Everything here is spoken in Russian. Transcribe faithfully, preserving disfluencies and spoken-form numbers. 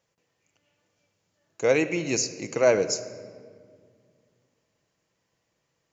карибидис и кравец